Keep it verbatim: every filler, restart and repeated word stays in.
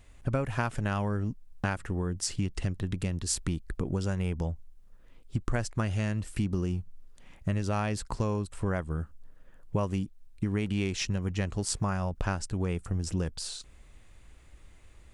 About half an hour afterwards he attempted again to speak, but was unable. He pressed my hand feebly, and his eyes closed forever, while the irradiation of a gentle smile passed away from his lips.